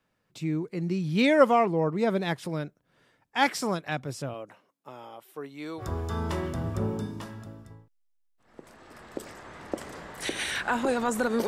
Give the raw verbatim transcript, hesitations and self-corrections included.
To you in the year of our Lord. We have an excellent, excellent episode uh, for you. Ahoj, já vás zdravím